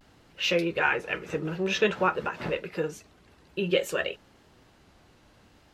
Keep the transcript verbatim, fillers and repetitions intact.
show you guys everything, but I'm just going to wipe the back of it because you get sweaty.